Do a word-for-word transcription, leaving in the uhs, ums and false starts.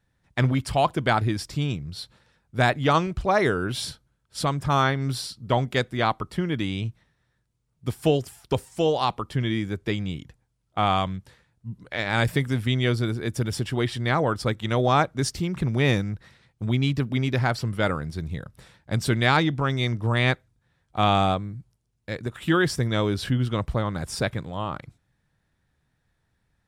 and we talked about his teams, that young players sometimes don't get the opportunity, the full the full opportunity that they need. Um, and I think that Vigneault's it's in a situation now where it's like, you know what, this team can win. We need to we need to have some veterans in here. And so now you bring in Grant. Um, the curious thing though is who's going to play on that second line.